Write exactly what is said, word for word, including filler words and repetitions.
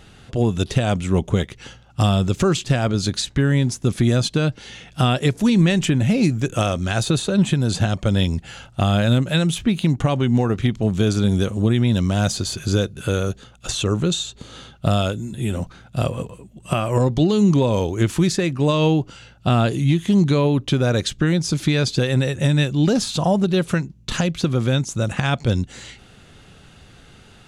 Pull of the tabs real quick. Uh, the first tab is Experience the Fiesta. Uh, if we mention, hey, the, uh, Mass Ascension is happening, uh, and, I'm, and I'm speaking probably more to people visiting, that, what do you mean a Mass? Is that uh, a service? Uh, you know, uh, uh, or a balloon glow. If we say glow, uh, you can go to that Experience the Fiesta, and it, and it lists all the different types of events that happen.